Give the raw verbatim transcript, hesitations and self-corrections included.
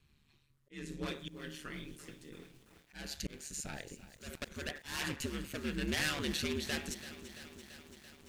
is what you are trained to do. Hashtag society. Let's put an adjective in front of the noun and change that to